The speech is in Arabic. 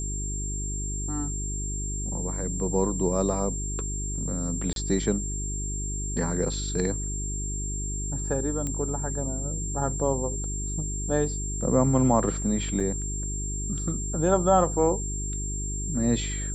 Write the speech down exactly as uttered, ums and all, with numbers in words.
إمم. وبحب برضو ألعب آه، بلاي ستيشن. دي حاجة أساسية. تقريبا كل حاجة أنا بحبها برضه. ماشي. طب يا عم ما عرفتنيش ليه؟ ادينا بنعرف اهو. ماشي.